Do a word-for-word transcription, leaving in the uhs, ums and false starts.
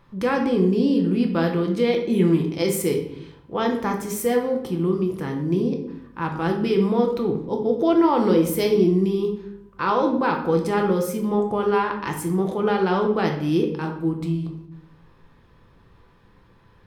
Garden ní ìlú Ìbàdàn jẹ́ ìrìn ẹsẹ̀ one hundred thirty seven kìlómítà ní àbágbé mọ́tò. Òpópónà ọ̀nà Ìṣẹ́yìn ni a ó gbà kọjá lọ sí Mọ́kọ́lá àti Mọ́kọ́lá la ó gbà dé Agodi.